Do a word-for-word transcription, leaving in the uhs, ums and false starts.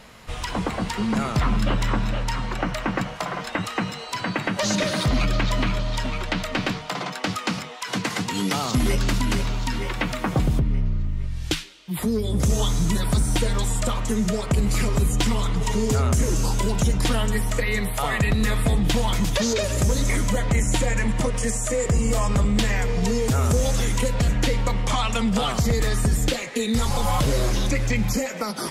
Rule one, never settle, stop and work until it's done. Rule two, hold your ground, you stay and fight and never run. Rule three, rep your set and put your city on the map. Rule four, get that paper pile and watch it as it's stacking. Number four, stick together.